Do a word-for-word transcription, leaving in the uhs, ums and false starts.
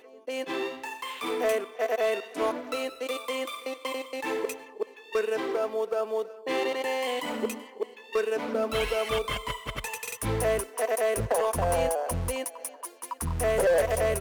والراب بموت اموت والراب بموت اموت